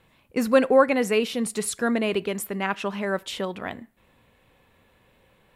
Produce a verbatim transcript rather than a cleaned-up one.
is when organizations discriminate against the natural hair of children.